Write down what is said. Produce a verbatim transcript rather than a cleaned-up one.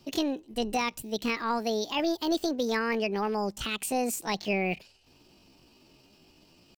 you can deduct the kind all the every anything beyond your normal taxes, like your